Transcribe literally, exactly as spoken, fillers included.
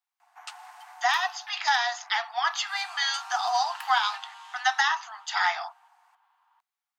That's because I want to remove the old grout from the bathroom tile.